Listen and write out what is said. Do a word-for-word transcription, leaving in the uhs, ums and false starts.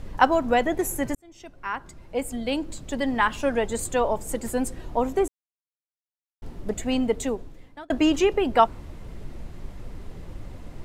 about whether the Citizenship Act is linked to the National Register of Citizens or if there's between the two. Now, the B J P government